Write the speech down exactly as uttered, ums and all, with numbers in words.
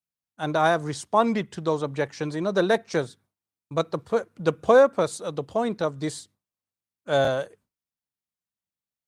and I have responded to those objections in other lectures. But the, the purpose, uh, the point of this uh,